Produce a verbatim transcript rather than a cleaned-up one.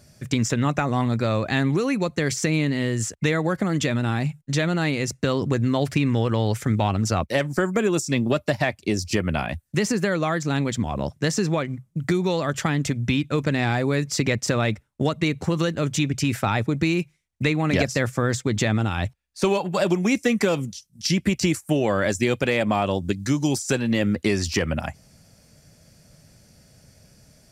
fifteen, so not that long ago. And really what they're saying is they are working on Gemini. Gemini is built with multimodal from bottoms up. For everybody listening, what the heck is Gemini? This is their large language model. This is what Google are trying to beat OpenAI with to get to like what the equivalent of G P T five would be. They want to yes. get there first with Gemini. So when we think of G P T four as the OpenAI model, the Google synonym is Gemini.